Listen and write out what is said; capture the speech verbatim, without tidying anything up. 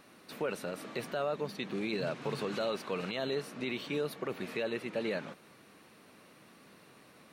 Las fuerzas estaba constituida por soldados coloniales dirigidos por oficiales italianos.